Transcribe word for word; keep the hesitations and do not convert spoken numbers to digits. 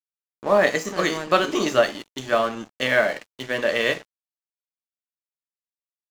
Why? As in, okay, but the thing is like, if you're on air right, if you're in the air,